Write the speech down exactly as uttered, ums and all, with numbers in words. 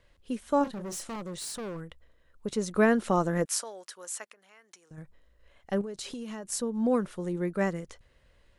He thought of his father's sword, which his grandfather had sold to a second-hand dealer, and which he had so mournfully regretted.